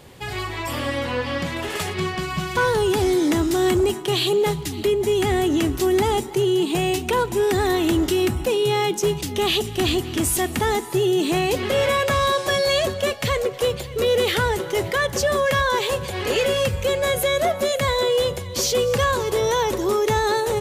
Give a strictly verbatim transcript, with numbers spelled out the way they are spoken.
कहना बिंदिया ये बुलाती है, कब आएंगे पिया जी कह कह के सताती है। तेरा नाम लेके खन के मेरे हाथ का चूड़ा है, तेरी एक नजर बिना ये श्रृंगार अधूरा